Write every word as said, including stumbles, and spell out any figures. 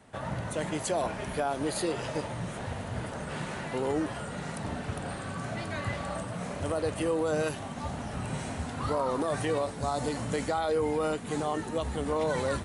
Take it off, you can't miss it. Blue. I've had a few, uh, well not a few, like the, the guy who working on Rock and Roller,